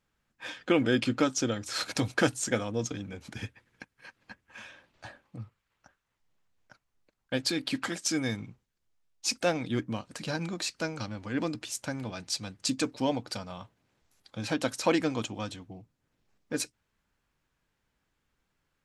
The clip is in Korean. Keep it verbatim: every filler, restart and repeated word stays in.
그럼 왜 규카츠랑 돈까스가 나눠져 있는데? 애초에 규카츠는 식당 요, 막 특히 한국 식당 가면 뭐 일본도 비슷한 거 많지만 직접 구워 먹잖아. 그래서 살짝 설 익은 거 줘가지고. 그래서